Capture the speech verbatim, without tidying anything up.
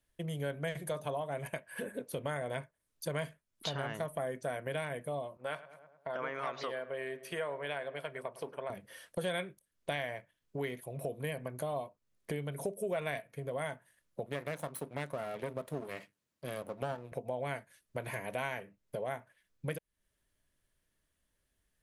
ไม่มีเงินแม่งก็ทะเลาะกันนะส่วนมากอะนะใช่ไหมค่าใช่น้ำค่าไฟจ่ายไม่ได้ก็นะพาก็ลูกพาไม่มีความสุขเมียไปเที่ยวไม่ได้ก็ไม่ค่อยมีความสุขเท่าไหร่เพราะฉะนั้นแต่เวทของผมเนี่ยมันก็คือมันควบคู่กันแหละเพียงแต่ว่าผมอยากได้ความสุขมากกว่าเรื่องวัตถุไงเออผมมองผมมองว่ามันหาได้แต่ว่า